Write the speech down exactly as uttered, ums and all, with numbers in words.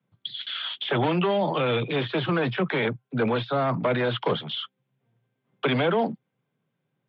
Segundo, eh, este es un hecho que demuestra varias cosas. Primero,